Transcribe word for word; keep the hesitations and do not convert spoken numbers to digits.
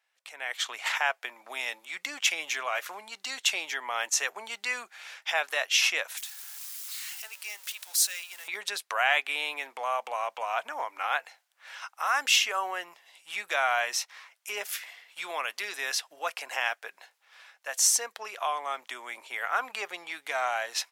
can actually happen when you do change your life, and when you do change your mindset, when you do have that shift. And again, people say, you know, you're just bragging and blah, blah, blah. No, I'm not. I'm showing you guys, if you want to do this, what can happen. That's simply all I'm doing here. I'm giving you guys